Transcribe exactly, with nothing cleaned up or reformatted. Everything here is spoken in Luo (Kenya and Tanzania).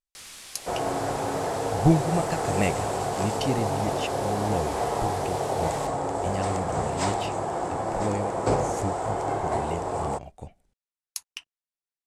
Bungu ma Kakamega nitiere liech moloyo bunge moko. Inyalo yudo liech, apuoyo, ofuko kod lee mamoko.